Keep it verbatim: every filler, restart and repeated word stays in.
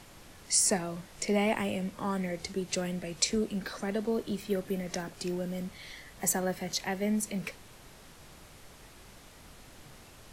So, today I am honored to be joined by two incredible Ethiopian adoptee women, Asalafetch Evans and